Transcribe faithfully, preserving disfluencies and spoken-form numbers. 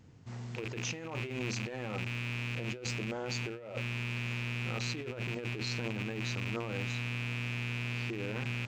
with the channel gains down and just the master up. I'll see if I can get this thing to make some noise here.